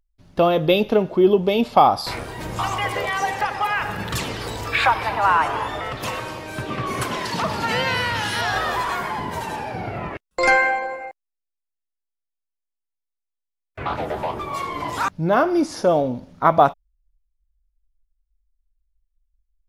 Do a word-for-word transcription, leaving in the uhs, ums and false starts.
Então é bem tranquilo, bem fácil. Vamos desenhar ela escapar! Choque naquela área. Na missão A Batalha